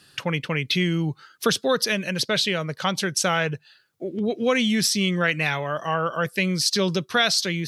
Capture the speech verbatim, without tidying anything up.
twenty twenty-two for sports and, and especially on the concert side. W- what are you seeing right now? Are, are are things still depressed? Are you